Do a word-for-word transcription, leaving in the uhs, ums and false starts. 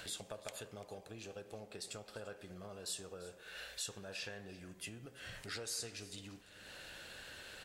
ne sont pas parfaitement compris. Je réponds aux questions très rapidement là sur, euh, sur ma chaîne YouTube. Je sais que je dis YouTube.